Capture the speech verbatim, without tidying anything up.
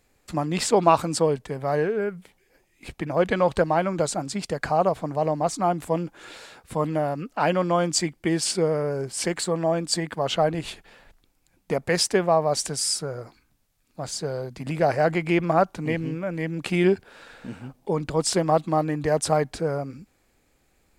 was man nicht so machen sollte, weil ich bin heute noch der Meinung, dass an sich der Kader von Waller Massenheim von, von ähm, einundneunzig bis äh, sechsundneunzig wahrscheinlich der beste war, was, das, äh, was äh, die Liga hergegeben hat, mhm. neben, neben Kiel. Mhm. Und trotzdem hat man in der Zeit äh,